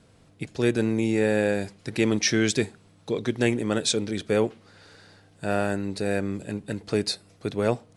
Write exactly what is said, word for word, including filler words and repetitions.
He played in the uh, the game on Tuesday, got a good ninety minutes under his belt, and um, and, and played played well.